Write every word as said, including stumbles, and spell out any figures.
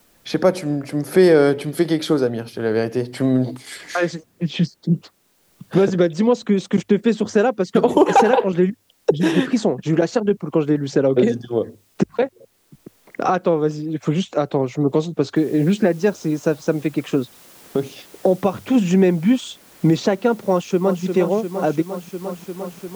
Je sais pas, tu, m- tu me fais, euh, tu me fais quelque chose, Amir, je te dis la vérité. Tu me... Ah, je- je- Vas-y, bah, dis-moi ce que, ce que je te fais sur celle-là, parce que celle-là, quand je l'ai lu, j'ai eu des frissons. J'ai eu la chair de poule quand je l'ai lu, celle-là, ok? Vas-y, dis-moi. T'es prêt? Attends, vas-y, il faut juste. Attends, je me concentre parce que juste la dire, c'est, ça, ça me fait quelque chose. Ok. On part tous du même bus, mais chacun prend un chemin différent avec.